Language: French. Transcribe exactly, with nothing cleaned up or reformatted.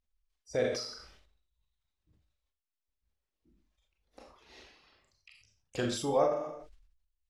sept. Quelle sourate